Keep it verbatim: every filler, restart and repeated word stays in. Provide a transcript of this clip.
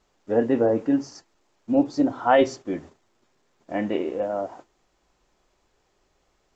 where the vehicles moves in high speed, and uh,